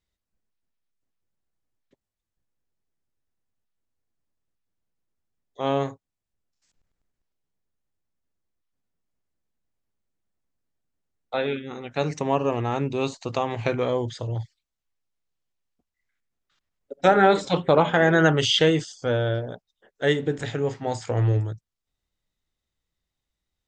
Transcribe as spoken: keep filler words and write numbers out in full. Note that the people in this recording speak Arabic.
اه. ايوه انا اكلت مره من عنده يا اسطى، طعمه حلو قوي بصراحه. بس انا يا اسطى بصراحه يعني انا مش شايف آه، اي بيتزا حلوه في مصر عموما.